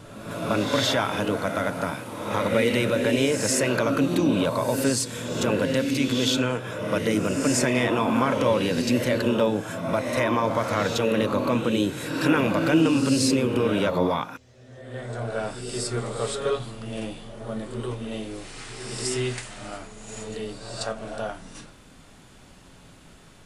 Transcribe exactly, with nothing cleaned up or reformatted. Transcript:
Pan persya hadu kata-kata. Hak bayi ban kani ke sengkala kentu ya ka office jong ka deputy commissioner badai ban pensange no mardor ya ke jingthe kendo bat the mau pathar jong ne ka company khanang bakanam pensniu dor ya ka wa jong ka isir koskal ni wane kundu ni disi ni chapnta